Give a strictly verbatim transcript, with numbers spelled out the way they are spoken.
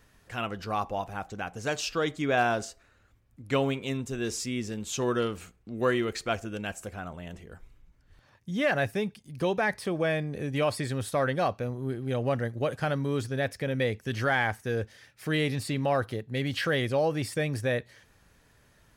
kind of a drop-off after that. Does that strike you as going into this season sort of where you expected the Nets to kind of land here? Yeah, and I think go back to when the offseason was starting up and we, you know, wondering what kind of moves the Nets going to make, the draft, the free agency market, maybe trades, all these things that